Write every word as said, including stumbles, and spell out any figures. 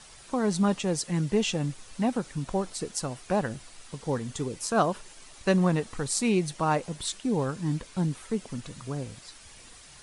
forasmuch as ambition never comports itself better, according to itself, than when it proceeds by obscure and unfrequented ways.